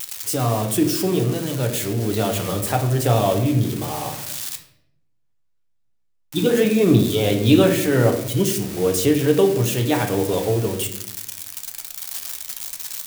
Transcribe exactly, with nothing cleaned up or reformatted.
叫最出名的那个植物叫什么？它不是叫玉米吗？一个是玉米，一个是红薯，其实都不是亚洲和欧洲区。